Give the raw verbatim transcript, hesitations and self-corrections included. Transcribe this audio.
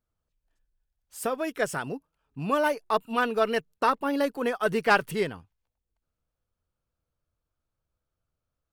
सबैका सामु मलाई अपमान गर्ने तपाईँलाई कुनै अधिकार थिएन।